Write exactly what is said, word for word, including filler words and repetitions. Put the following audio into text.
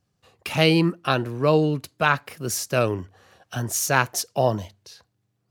came and rolled back the stone and sat on it.